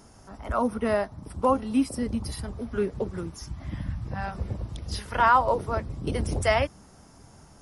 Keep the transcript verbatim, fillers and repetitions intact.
En over de verboden liefde die tussen hen opbloeit. Um, het is een verhaal over identiteit.